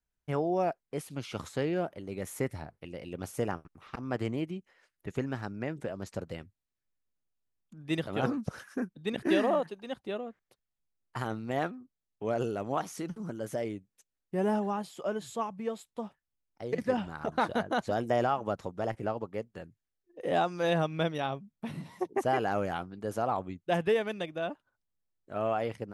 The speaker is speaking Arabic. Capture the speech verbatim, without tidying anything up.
هو اسم الشخصية اللي جسدها اللي, اللي مثلها محمد هنيدي في فيلم همام في امستردام. اديني اختيارات. تمام. اديني اختيارات اديني اختيارات. همام ولا محسن ولا سيد؟ يا لهوي على السؤال الصعب يا اسطى. اي ايه خدمة ده؟ يا عم. سؤال السؤال ده يلخبط، خد بالك يلخبط جدا. يا عم ايه همام يا عم. سهل قوي يا عم، ده سؤال عبيط. ده هدية منك ده. اه اي خدمة.